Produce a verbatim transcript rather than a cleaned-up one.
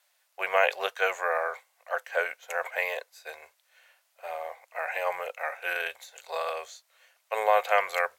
we might look over our, our coats and our pants and uh, our helmet, our hoods, our gloves. But a lot of times our